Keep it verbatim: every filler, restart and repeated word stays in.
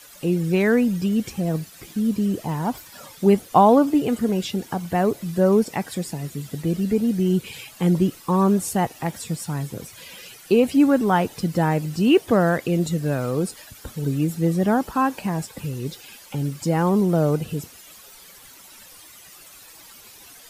a very detailed P D F with all of the information about those exercises, the Bitty Bitty Bee and the onset exercises. If you would like to dive deeper into those, please visit our podcast page and download his